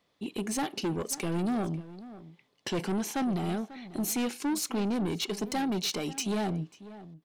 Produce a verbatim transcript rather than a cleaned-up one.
exactly what's going on. Click on the thumbnail and see a full screen image of the damaged A T M.